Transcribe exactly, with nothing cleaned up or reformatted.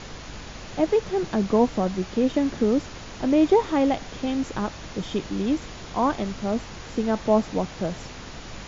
Every time I go for a vacation cruise, a major highlight comes up the ship leaves or enters Singapore's waters.